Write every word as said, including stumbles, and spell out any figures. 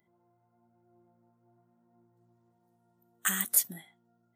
Atme